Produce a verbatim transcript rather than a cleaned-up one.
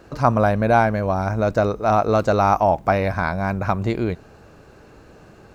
ทำอะไรไม่ได้ไหมวะเราจะเราจะลาออกไปหางานทำที่อื่น